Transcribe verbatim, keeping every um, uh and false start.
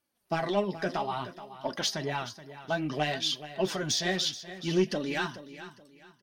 Parla el català, el castellà, l'anglès, el francès i l'italià.